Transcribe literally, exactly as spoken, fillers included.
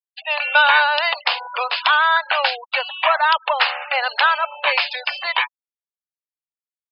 in mind, 'cause I know just what I want, and I'm not afraid to sit